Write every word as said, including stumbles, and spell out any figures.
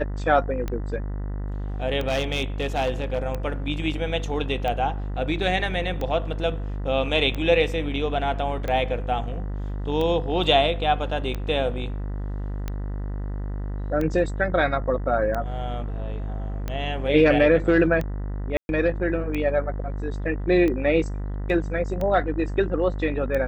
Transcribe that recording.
अच्छे आते हैं यूट्यूब से। अरे भाई मैं इतने साल से कर रहा हूँ, पर बीच बीच में मैं छोड़ देता था। अभी तो है ना, मैंने बहुत मतलब आ, मैं रेगुलर ऐसे वीडियो बनाता हूँ, ट्राई करता हूँ, तो हो जाए क्या पता, देखते हैं अभी। कंसिस्टेंट रहना पड़ता है यार। हाँ भाई हाँ, मैं वही है मेरे फील्ड में, ये मेरे फील्ड में भी अगर मैं कंसिस्टेंटली नई स्किल्स नहीं सीखूंगा, क्योंकि स्किल्स रोज चेंज होते रहते